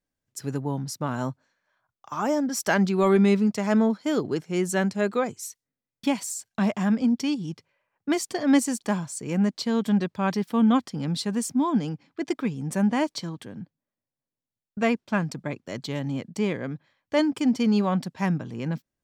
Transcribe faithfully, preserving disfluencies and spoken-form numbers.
with a warm smile. "I understand you are removing to Hemel Hill with his and her Grace." "Yes, I am indeed. Mister and Missus Darcy and the children departed for Nottinghamshire this morning with the Greens and their children." They plan to break their journey at Dereham, then continue on to Pemberley in a